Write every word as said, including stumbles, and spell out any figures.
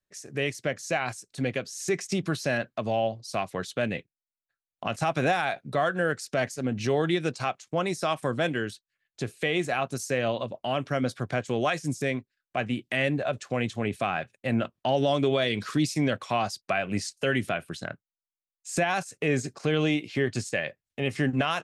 they expect SaaS to make up sixty percent of all software spending. On top of that, Gartner expects a majority of the top twenty software vendors to phase out the sale of on-premise perpetual licensing by the end of twenty twenty-five, and all along the way, increasing their costs by at least thirty-five percent. SaaS is clearly here to stay. And if you're not